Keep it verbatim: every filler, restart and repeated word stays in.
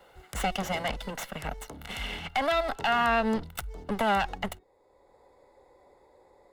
zeker zijn dat ik niks vergat. En dan um, de, het